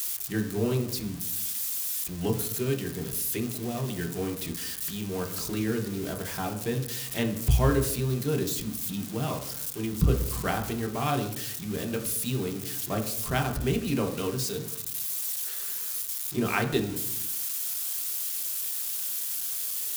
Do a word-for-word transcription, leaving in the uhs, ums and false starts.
You're going to look good, you're going to think well, you're going to be more clear than you ever have been. And part of feeling good is to eat well. When you put crap in your body, you end up feeling like crap. Maybe you don't notice it. You know, I didn't.